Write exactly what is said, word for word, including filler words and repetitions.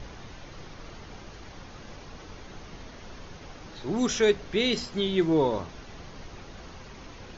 слушать песни его.